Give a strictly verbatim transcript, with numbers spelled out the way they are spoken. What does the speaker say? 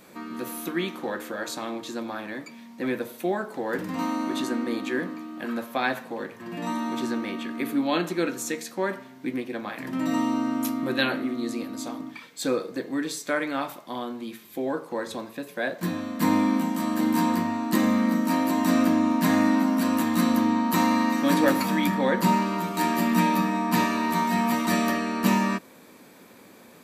the three chord for our song, which is a minor. Then we have the four chord, which is a major, and the five chord, which is a major. If we wanted to go to the six chord, we'd make it a minor. But they're not even using it in the song. So that we're just starting off on the four chord, so on the fifth fret. Going to our three chord.